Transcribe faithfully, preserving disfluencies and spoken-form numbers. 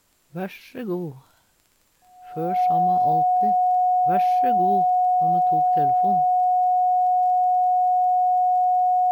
Vær så god. Før sa man alltid vær så god når man tok telefonen.